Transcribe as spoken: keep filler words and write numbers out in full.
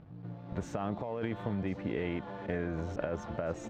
The sound quality from D P eight is as best